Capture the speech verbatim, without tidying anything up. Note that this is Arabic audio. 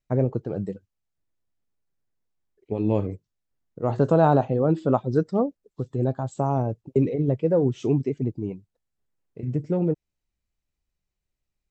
حاجة أنا كنت مقدمها. والله رحت طالع على حلوان في لحظتها، كنت هناك على الساعة اتنين إلا كده، والشؤون بتقفل اتنين. اديت لهم